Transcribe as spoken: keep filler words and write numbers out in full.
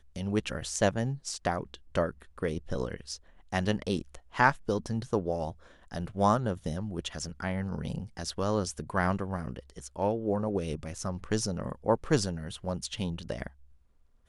in which are seven stout dark gray pillars, and an eighth half built into the wall, and one of them which has an iron ring, as well as the ground around it, is all worn away by some prisoner or prisoners once chained there.